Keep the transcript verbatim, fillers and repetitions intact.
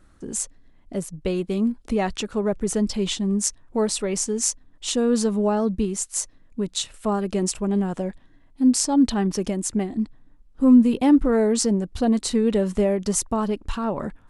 as bathing, theatrical representations, horse races, shows of wild beasts, which fought against one another, and sometimes against men, whom the emperors in the plenitude of their despotic power